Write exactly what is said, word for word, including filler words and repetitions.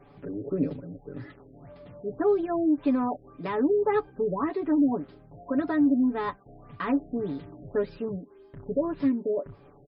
というふうに思いますよね。伊藤洋一のラウンドアップワールドモール。この番組は アイティー、都心、不動産で